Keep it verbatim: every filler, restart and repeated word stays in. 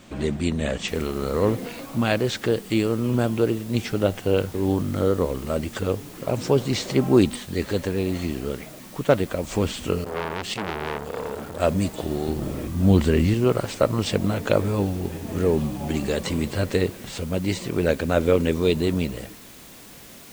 De bine acel rol, mai ales că eu nu mi-am dorit niciodată un rol, adică am fost distribuit de către regizori. Cu toate că am fost uh, singur amic cu mulți regizori, asta nu însemna că aveau vreo obligativitate să mă distribui dacă n-aveau nevoie de mine.